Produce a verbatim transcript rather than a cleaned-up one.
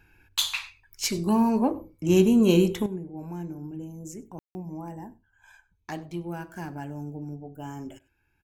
Kigongo ly'erinnya erituumibwa omwana omulenzi oba omuwala addibwako abalongo mu Buganda.